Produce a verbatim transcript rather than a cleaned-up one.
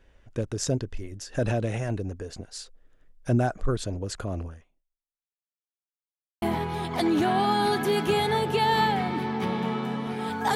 that the Centipedes had had a hand in the business, and that person was Conway. And you'll dig in again.